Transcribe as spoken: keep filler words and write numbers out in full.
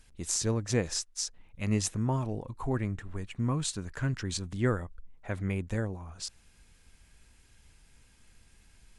It still exists and is the model according to which most of the countries of Europe have made their laws.